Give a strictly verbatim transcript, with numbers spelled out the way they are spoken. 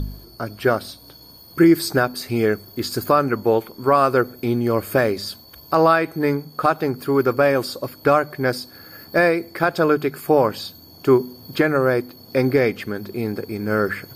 Adjust. Brief snaps here is the thunderbolt rather in your face. A lightning cutting through the veils of darkness, a catalytic force to generate engagement in the inertia.